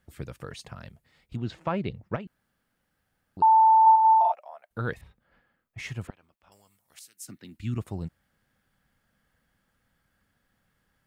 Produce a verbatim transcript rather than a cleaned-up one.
for the first time. He was fighting right on earth. I should have read him a poem or said something beautiful and